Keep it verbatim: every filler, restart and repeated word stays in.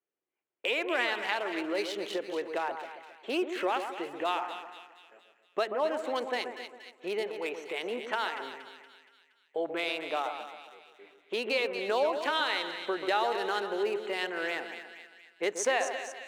Abraham had a relationship with God. He trusted God. But notice one thing. He didn't waste any time obeying God. He gave no time for doubt and unbelief to enter in. It says,